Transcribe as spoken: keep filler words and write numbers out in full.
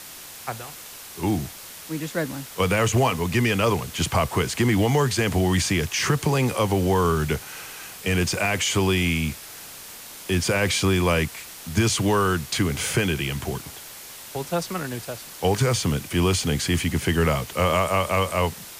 I don't. Ooh. We just read one. Well, there's one. Well, give me another one. Just pop quiz. Give me one more example where we see a tripling of a word, and it's actually, it's actually like this word to infinity important. Old Testament or New Testament? Old Testament. If you're listening, see if you can figure it out. Uh, I'll, I'll, I'll